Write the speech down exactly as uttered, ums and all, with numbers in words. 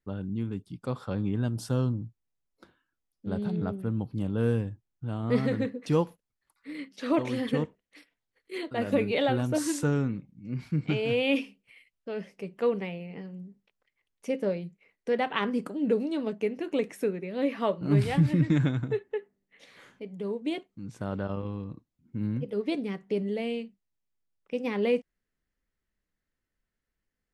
là hình như là chỉ có khởi nghĩa Lam Sơn là thành lập lên một nhà Lê đó. Chốt chốt là, chốt là, là khởi nghĩa Lam, Lam Sơn, Sơn. Ê, thôi cái câu này um, chết rồi, tôi đáp án thì cũng đúng nhưng mà kiến thức lịch sử thì hơi hỏng rồi nhá. Thế đố biết sao đâu. Thế đố biết nhà Tiền Lê, cái nhà Lê